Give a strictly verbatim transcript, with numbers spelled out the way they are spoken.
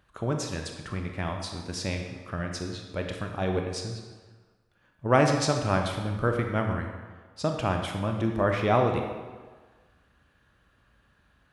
coincidence between accounts of the same occurrences by different eyewitnesses, arising sometimes from imperfect memory, sometimes from undue partiality.